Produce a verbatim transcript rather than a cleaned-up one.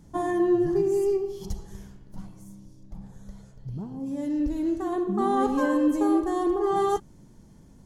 Ein Licht, Maienwind am Abend.